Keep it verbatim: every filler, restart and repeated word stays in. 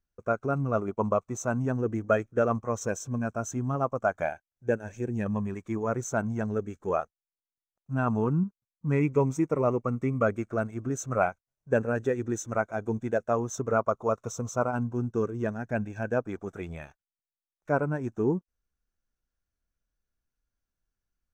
Taklan melalui pembaptisan yang lebih baik dalam proses mengatasi malapetaka, dan akhirnya memiliki warisan yang lebih kuat. Namun, Mei Gongzi terlalu penting bagi klan Iblis Merak, dan Raja Iblis Merak Agung tidak tahu seberapa kuat kesengsaraan guntur yang akan dihadapi putrinya. Karena itu,